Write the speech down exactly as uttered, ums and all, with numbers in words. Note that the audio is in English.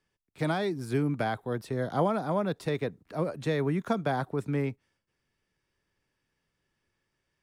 Can I zoom backwards here? I want to I want to take it. Oh, Jay, will you come back with me?